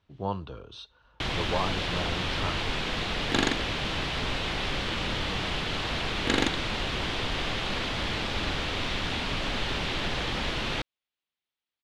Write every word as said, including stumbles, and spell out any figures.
wanders, the wise man travels.